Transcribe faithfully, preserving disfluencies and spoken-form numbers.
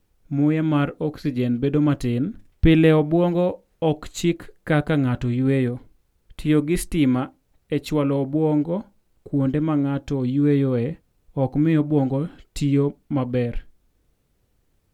muya mar oksijen bedo matin, pile obwongo ok chik kaka ng'ato yueyo. Tiyo gi stima e chwalo obwongo kuonde ma ng'ato yueyoe ok miyo obwongo tiyo maber.